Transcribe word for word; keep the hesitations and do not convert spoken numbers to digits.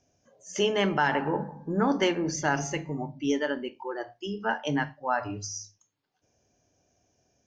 Sin embargo, no debe usarse como piedra decorativa en acuarios.